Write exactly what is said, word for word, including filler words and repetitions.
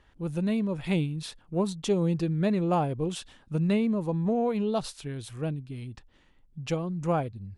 With the name of Haynes was joined in many libels the name of a more illustrious renegade, John Dryden.